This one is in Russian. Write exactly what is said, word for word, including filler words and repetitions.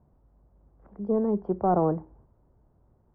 где найти пароль